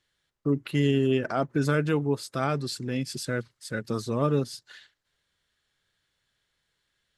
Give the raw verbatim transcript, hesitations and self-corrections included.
Porque apesar de eu gostar do silêncio cer- certas horas,